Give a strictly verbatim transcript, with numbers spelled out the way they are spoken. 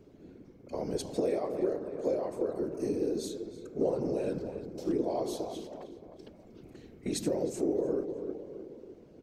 Um, his playoff record, playoff record is one win, three losses. He's thrown for